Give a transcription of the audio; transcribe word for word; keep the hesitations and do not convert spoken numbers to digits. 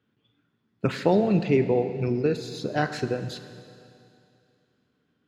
The following table enlists accidents.